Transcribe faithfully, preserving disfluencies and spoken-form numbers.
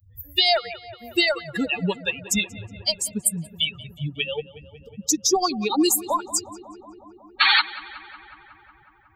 very, very good at what they do. Experts in the field, if you will. To join me on this hunt.